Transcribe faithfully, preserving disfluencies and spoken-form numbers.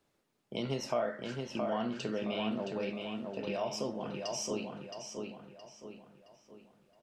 In his heart, in his he heart, wanted to remain awake, but he also wanted to sleep.